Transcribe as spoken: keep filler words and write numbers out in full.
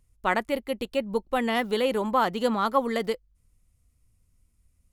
படத்திற்கு ticket book பண்ண விலை ரொம்ப அதிகமாக உள்ளது.